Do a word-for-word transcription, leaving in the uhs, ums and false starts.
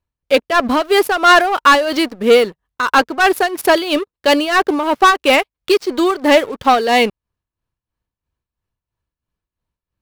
एकटा भव्य समारोह आयोजित भेल आ अकबर संग सलीम कनियाँक महफाकेँ किछु दूर धरि उठौलनि।